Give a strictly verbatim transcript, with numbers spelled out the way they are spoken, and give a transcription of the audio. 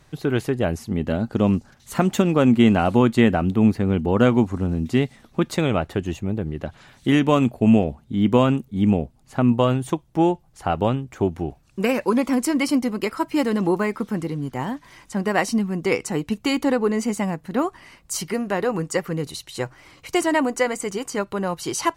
순서를 쓰지 않습니다. 그럼 삼촌 관계인 아버지의 남동생을 뭐라고 부르는지 호칭을 맞춰주시면 됩니다. 일 번 고모, 이 번 이모, 삼 번 숙부, 사 번 조부. 네, 오늘 당첨되신 두 분께 커피와 도넛 모바일 쿠폰 드립니다. 정답 아시는 분들 저희 빅데이터로 보는 세상 앞으로 지금 바로 문자 보내주십시오. 휴대전화 문자 메시지 지역번호 없이 샵